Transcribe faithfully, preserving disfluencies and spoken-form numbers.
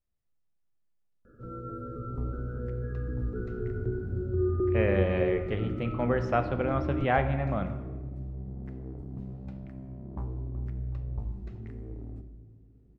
É, que a gente tem que conversar sobre a nossa viagem, né, mano?